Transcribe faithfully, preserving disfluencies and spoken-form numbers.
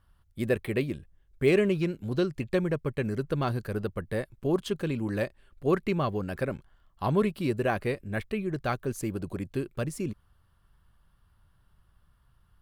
இதற்கிடையில், பேரணியின் முதல் திட்டமிடப்பட்ட நிறுத்தமாக கருதப்பட்ட போர்ச்சுகலில் உள்ள போர்ட்டிமாவோ நகரம், அமுரிக்கு எதிராக நஷ்டஈடு தாக்கல் செய்வது குறித்து பரிசீலித்து வருகிறது.